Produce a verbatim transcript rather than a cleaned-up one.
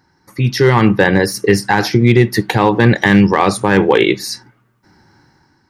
A feature on Venice is attributed to Kelvin and Rossby waves.